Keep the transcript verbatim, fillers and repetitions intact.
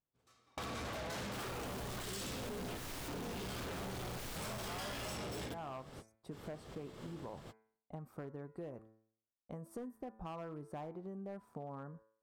themselves to frustrate evil and for their good. And since their power resided in their form,